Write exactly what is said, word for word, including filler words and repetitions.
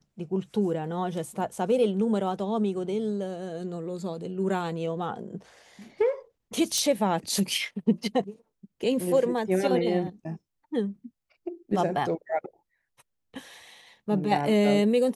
di cultura, no? Cioè sta- sapere il numero atomico del, non lo so, dell'uranio, ma che ce faccio? Cioè, che informazione è? Effettivamente. Vabbè, Esatto, guarda. vabbè, Guarda, eh, mi